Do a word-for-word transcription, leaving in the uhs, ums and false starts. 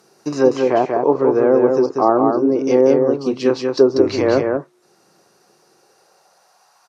The chap over there with his arms in the air like he just doesn't care.